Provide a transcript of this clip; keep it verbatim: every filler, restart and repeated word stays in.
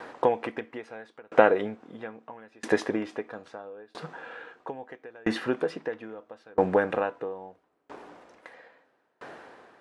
como que te empieza a despertar y, y aún así estés triste, cansado de esto, como que te la disfrutas y te ayuda a pasar un buen rato